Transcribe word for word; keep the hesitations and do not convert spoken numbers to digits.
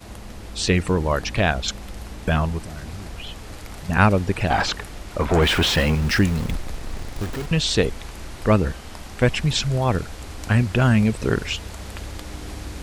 save for a large cask, bound with iron hoops. And out of the cask, a voice was saying entreatingly, "For goodness sake, brother, fetch me some water. I am dying of thirst."